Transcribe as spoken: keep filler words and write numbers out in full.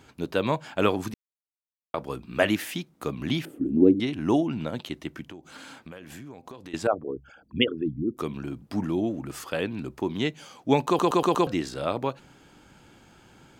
notamment. Alors, vous arbres maléfiques comme l'if, le noyer, l'aulne, hein, qui étaient plutôt mal vus, encore des arbres merveilleux comme le bouleau ou le frêne, le pommier, ou encore, encore, encore des arbres